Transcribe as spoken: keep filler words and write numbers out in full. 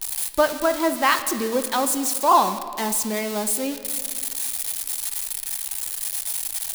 But what has that to do with Elsie's fall? Asked Mary Leslie.